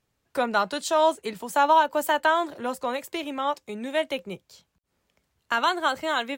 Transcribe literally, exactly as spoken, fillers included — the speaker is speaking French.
Comme dans toute chose, il faut savoir à quoi s'attendre lorsqu'on expérimente une nouvelle technique. Avant de rentrer dans le vif